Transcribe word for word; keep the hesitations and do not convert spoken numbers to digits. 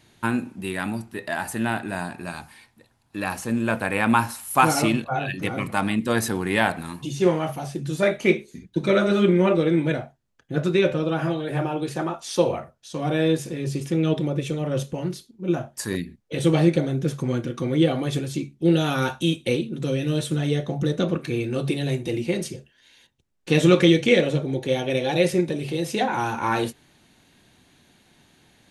han, digamos, te- hacen la, la, la- le hacen la tarea más Claro, fácil claro, al claro. departamento de seguridad, ¿no? Muchísimo más fácil. Tú sabes que, tú que hablas de esos mismos algoritmos, mira, en estos días estaba trabajando en algo que se llama, algo que se llama SOAR. SOAR es eh, System Automation or Response, ¿verdad? Sí, Eso básicamente es como, entre comillas, vamos a decirlo así, una E A. Todavía no es una I A completa porque no tiene la inteligencia. Que eso es lo que yo quiero, o sea, como que agregar esa inteligencia a, a